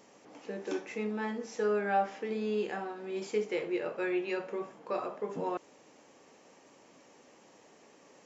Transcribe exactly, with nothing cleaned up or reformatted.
two to three months. So roughly, um, it says that we already approved, got approved on